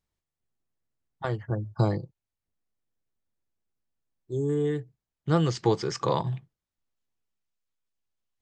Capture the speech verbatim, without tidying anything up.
はいはいはい。ええ、何のスポーツですか？